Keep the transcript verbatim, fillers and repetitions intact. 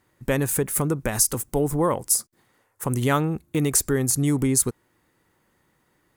benefit from the best of both worlds, from the young, inexperienced newbies with